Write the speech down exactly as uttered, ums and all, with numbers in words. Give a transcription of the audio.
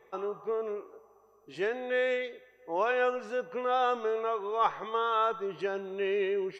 نكن جني ويرزقنا من الرحمات جني